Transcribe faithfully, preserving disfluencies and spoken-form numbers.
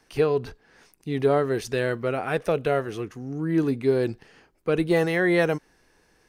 killed Yu Darvish there, but I thought Darvish looked really good. But again, Arrieta